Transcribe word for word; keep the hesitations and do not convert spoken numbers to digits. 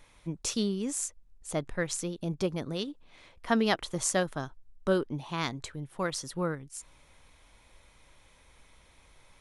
"Tease," said Percy indignantly, coming up to the sofa, boat in hand, to enforce his words.